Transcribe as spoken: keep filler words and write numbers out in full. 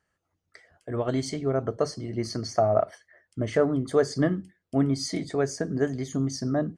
Lweɣlis-a yura-d aṭas n yidlisen s taɛrabt, maca win yettwassnen, win yis yettwassen d adlis umi semman